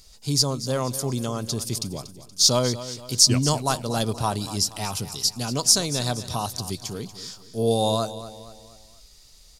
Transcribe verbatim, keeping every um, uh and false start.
He's on. They're on forty-nine to fifty-one. So it's yep. not like the Labor Party is out of this. Now, not saying they have a path to victory or